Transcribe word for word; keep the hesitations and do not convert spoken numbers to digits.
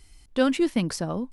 Don't you think so?